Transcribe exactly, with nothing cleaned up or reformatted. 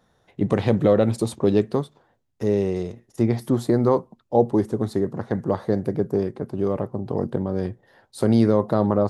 Y por ejemplo, ahora en estos proyectos, eh, ¿sigues tú siendo o pudiste conseguir, por ejemplo, a gente que te, que te ayudara con todo el tema de sonido, cámaras?